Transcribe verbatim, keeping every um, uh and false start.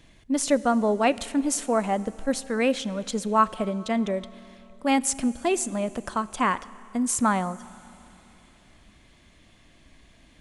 Mister Bumble wiped from his forehead the perspiration which his walk had engendered, glanced complacently at the cocked hat, and smiled.